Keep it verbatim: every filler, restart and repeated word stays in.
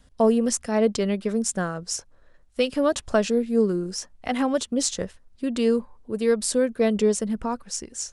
Oh, you misguided dinner-giving snobs. Think how much pleasure you lose, and how much mischief you do with your absurd grandeurs and hypocrisies.